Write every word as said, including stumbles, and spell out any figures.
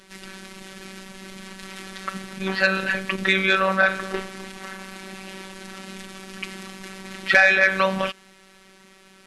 You shall have to give your own account. Child had no money.